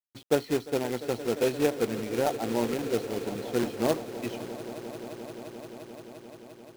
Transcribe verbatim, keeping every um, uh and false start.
espècies tenen aquesta estratègia per emigrar anualment des dels hemisferis nord i sud.